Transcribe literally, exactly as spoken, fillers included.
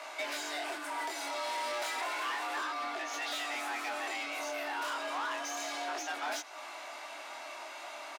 I'm not positioning like I'm an idiot, you know, I'm Lux. I'm supposed to